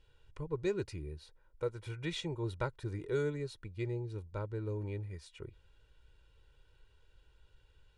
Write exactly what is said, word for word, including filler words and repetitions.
Probability is that the tradition goes back to the earliest beginnings of Babylonian history.